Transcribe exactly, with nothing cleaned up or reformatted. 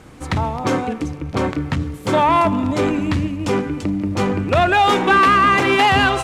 It's hard for me. No, nobody else